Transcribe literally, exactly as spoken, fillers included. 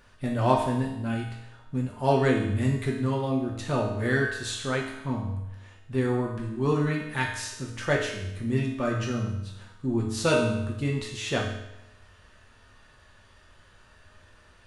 And often at night, when already men could no longer tell where to strike home, there were bewildering acts of treachery committed by Germans who would suddenly begin to shout,